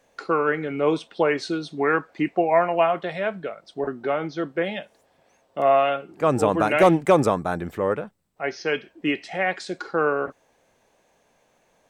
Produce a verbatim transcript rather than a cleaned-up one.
occurring in those places where people aren't allowed to have guns, where guns are banned. Uh, guns aren't banned. Gun, guns aren't banned in Florida. I said the attacks occur